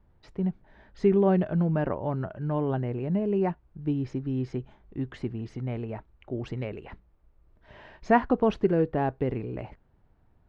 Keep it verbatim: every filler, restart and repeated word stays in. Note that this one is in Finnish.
Silloin numero on nolla neljä neljä viisi viisi yksi viisi neljä kuusi neljä. Sähköposti löytää perille